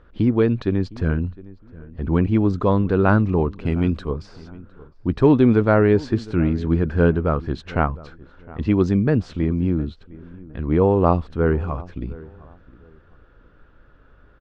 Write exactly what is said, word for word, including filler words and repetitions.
He went in his turn, and when he was gone, the landlord came in to us. We told him the various histories we had heard about his trout, and he was immensely amused, and we all laughed very heartily.